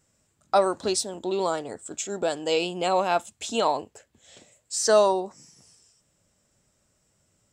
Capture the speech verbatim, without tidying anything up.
a replacement blue liner for Truban. They now have Pionk. So